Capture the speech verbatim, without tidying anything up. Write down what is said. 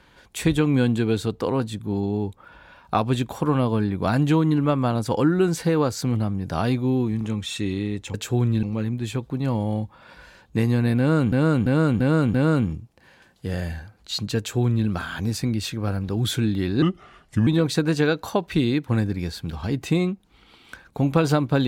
최종 면접에서 떨어지고 아버지 코로나 걸리고 안 좋은 일만 많아서 얼른 새해 왔으면 합니다. 아이고 윤정 씨 좋은 일 정말 힘드셨군요. 내년에는 는, 는, 는, 는, 예 진짜 좋은 일 많이 생기시기 바랍니다. 웃을 일. 윤정 씨한테 제가 커피 보내드리겠습니다. 화이팅. 공팔삼팔